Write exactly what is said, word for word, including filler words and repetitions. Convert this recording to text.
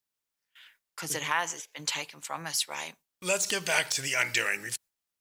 'Cause it has, it's been taken from us, right? Let's get back to The Undoing. We've